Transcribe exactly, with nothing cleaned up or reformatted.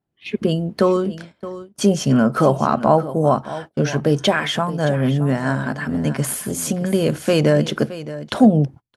视频都进行了刻画，包括就是被炸伤的人员啊，他们那个撕心裂肺的这个痛